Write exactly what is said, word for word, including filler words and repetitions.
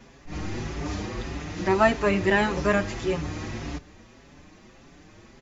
давай поиграем в городки